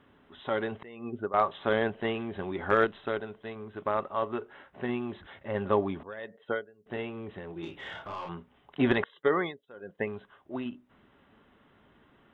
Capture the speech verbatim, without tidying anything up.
certain things about certain things, and we heard certain things about other things, and though we read certain things and we um, even experienced certain things, we